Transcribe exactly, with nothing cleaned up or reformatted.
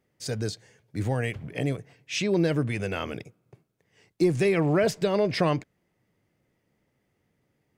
said this before. Anyway, she will never be the nominee. If they arrest Donald Trump